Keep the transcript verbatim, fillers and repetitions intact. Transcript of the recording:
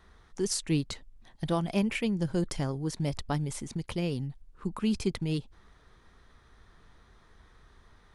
the street, and on entering the hotel was met by Missus McLean, who greeted me.